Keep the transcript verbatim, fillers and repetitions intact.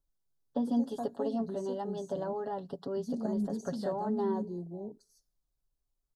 ¿Te sentiste, por ejemplo, en el ambiente laboral que tuviste con estas personas?